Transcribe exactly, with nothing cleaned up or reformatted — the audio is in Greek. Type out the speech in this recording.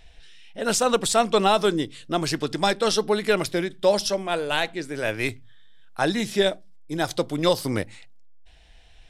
Ένας άνθρωπος σαν τον Άδωνη να μας υποτιμάει τόσο πολύ και να μας θεωρεί τόσο μαλάκες δηλαδή. Αλήθεια είναι αυτό που νιώθουμε.